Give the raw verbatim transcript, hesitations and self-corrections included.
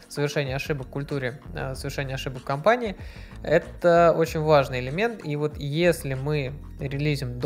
совершения ошибок в культуре, совершения ошибок в компании. Это очень важный элемент. И вот если мы релизим